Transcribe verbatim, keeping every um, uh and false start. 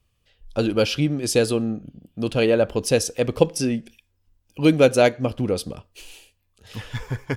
Also überschrieben ist ja so ein notarieller Prozess. Er bekommt sie, Rügenwald sagt, mach du das mal.